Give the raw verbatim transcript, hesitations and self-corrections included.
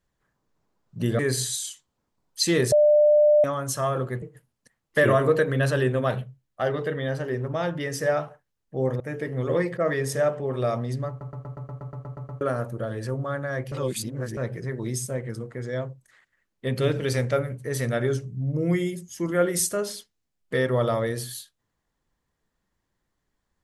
Digamos, es, sí, es avanzado lo que, pero Sí, algo termina saliendo mal. Algo termina saliendo mal, bien sea por la parte tecnológica, bien sea por la misma la naturaleza humana, de que es egoísta, de que es egoísta, de que es lo que sea. Entonces presentan escenarios muy surrealistas, pero a la vez